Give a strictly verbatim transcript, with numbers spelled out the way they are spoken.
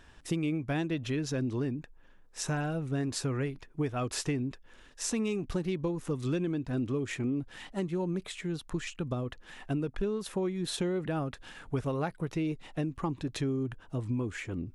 singing bandages and lint, salve and cerate without stint, singing plenty both of liniment and lotion, and your mixtures pushed about, and the pills for you served out with alacrity and promptitude of motion.